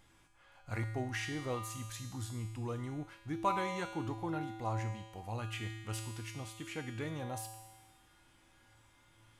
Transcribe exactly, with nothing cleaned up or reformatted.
Rypouši, velcí příbuzní tuleňů, vypadají jako dokonalí plážoví povaleči, ve skutečnosti však denně na